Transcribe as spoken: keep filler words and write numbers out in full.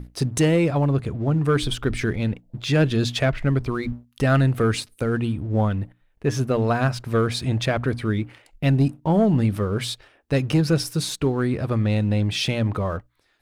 Today, I want to look at one verse of Scripture in Judges, chapter number three, down in verse thirty-one. This is the last verse in chapter three, and the only verse that gives us the story of a man named Shamgar.